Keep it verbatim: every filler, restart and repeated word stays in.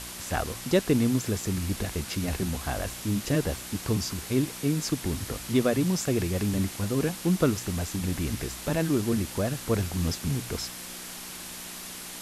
Ya tenemos las semillitas de chía remojadas, hinchadas y con su gel en su punto. Llevaremos a agregar en la licuadora junto a los demás ingredientes para luego licuar por algunos minutos.